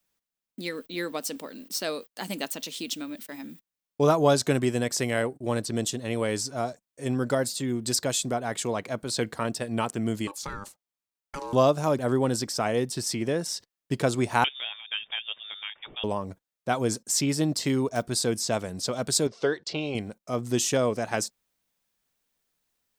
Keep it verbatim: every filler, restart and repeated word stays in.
you're you're what's important. So I think that's such a huge moment for him. Well, that was going to be the next thing I wanted to mention anyways. Uh, in regards to discussion about actual like episode content and not the movie itself. I love how like, everyone is excited to see this because we have long. That was season two, episode seven. So episode thirteen of the show that has